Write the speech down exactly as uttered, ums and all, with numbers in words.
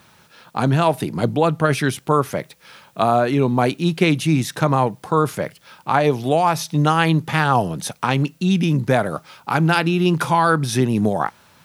I'm healthy. My blood pressure is perfect. Uh, you know, my E K Gs come out perfect. I have lost nine pounds. I'm eating better. I'm not eating carbs anymore.